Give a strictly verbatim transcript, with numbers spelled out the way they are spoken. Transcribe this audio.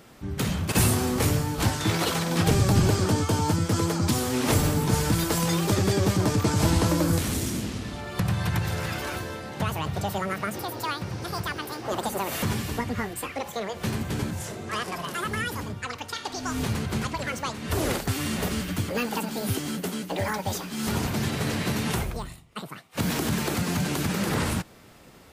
Welcome home, sir. Put up the scanner, will you? Oh, that's over there. I have my eyes open. I want to protect the people. I put in harm's way. A man that doesn't please. I do all of this. Yeah, I can fly.